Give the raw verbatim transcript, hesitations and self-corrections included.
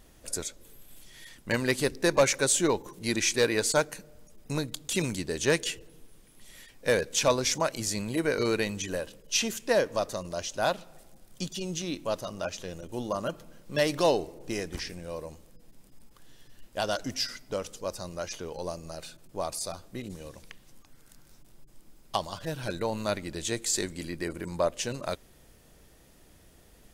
Memlekette başkası yok. Girişler yasak mı? Kim gidecek? Evet, çalışma izinli ve öğrenciler. Çifte vatandaşlar ikinci vatandaşlığını kullanıp may go diye düşünüyorum. Ya da üç dört vatandaşlığı olanlar varsa bilmiyorum. Ama herhalde onlar gidecek sevgili Devrim Barçın.